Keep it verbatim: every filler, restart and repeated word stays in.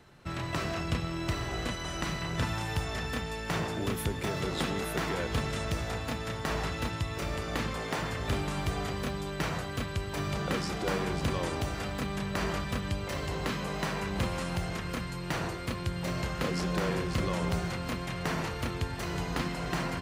We forgive as we forget. As the day is long, as the day is long.